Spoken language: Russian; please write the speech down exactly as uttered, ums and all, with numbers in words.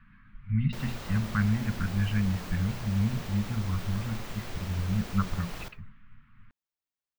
Вместе с тем, по мере продвижения вперед мы видим возможность их применения на практике.